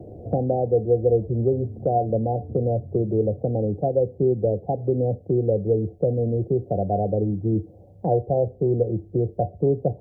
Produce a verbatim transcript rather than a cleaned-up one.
همدا د دوه زره پنځه کال د مارچ میاشتې دولسمه نیټه ده چې د کب د میاشتې له دوه ویشتمې نیټې سره برابریږي او تاسو له اس بي اس پښتو څخه